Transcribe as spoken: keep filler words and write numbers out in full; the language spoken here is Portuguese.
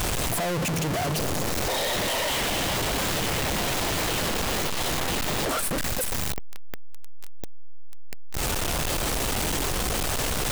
Qual é o tipo de dado?